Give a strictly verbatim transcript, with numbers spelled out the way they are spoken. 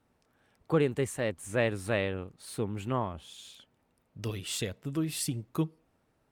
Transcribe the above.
quarenta e sete zero zero somos nós. dois sete dois cinco